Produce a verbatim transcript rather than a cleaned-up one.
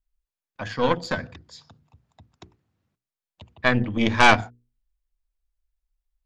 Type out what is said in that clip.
a short circuit. And we have